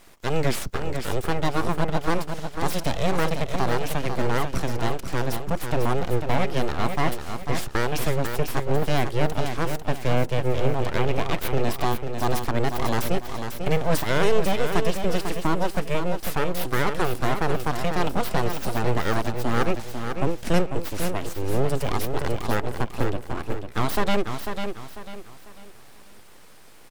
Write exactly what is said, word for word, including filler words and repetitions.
Anfang der Woche wurde bekannt, dass sich der ehemalige katalanische Regionalpräsident Carles Puigdemont in Belgien aufhält. Die spanische Justiz hat nun reagiert und Haftbefehl gegen ihn und einige Ex-Minister seines Kabinetts erlassen. In den U S A hingegen verdichten sich die Vorwürfe gegen Trumps Wahlkampfhelfer mit Vertretern Russlands zusammengearbeitet zu haben, um Clinton zu schwächen. Nun sind die ersten Anklagen verkündet worden. Außerdem, außerdem, außerdem